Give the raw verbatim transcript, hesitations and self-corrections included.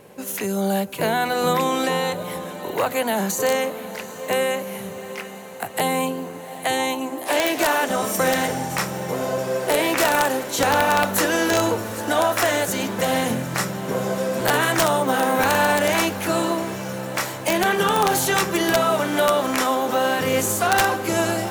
I feel like kinda lonely. What can I say? Hey, I ain't, ain't, ain't got no friends. Ain't got a job to lose, no fancy things. And I know my ride ain't cool, and I know I should be low, no, no, but it's all good.